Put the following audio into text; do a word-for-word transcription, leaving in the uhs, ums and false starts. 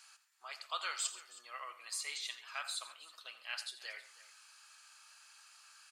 Might others within your organization have some inkling as to their